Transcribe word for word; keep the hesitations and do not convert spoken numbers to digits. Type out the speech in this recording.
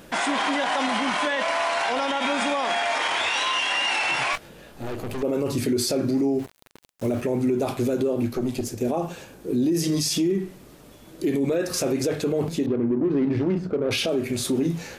Soutenir comme vous le faites, on en a besoin. Quand on voit maintenant qu'il fait le sale boulot en l'appelant le Dark Vador du comique, et cetera, les initiés et nos maîtres savent exactement qui est Jamel Debbouze et ils jouissent comme un chat avec une souris